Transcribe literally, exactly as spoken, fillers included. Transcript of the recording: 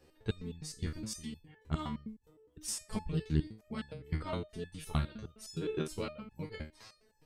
That means you can see um, it's completely random. You can't define it. It's, it's random. Okay.